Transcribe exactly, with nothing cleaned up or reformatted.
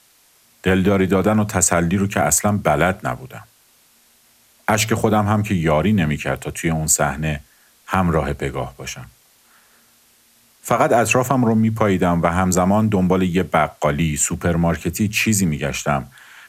دلداری دادن و تسلی رو که اصلا بلد نبودم. اشک خودم هم که یاری نمی‌کرد تا توی اون صحنه همراه پگاه باشم. فقط اطرافم رو میپاییدم و همزمان دنبال یه بقالی، سوپرمارکتی چیزی میگشتم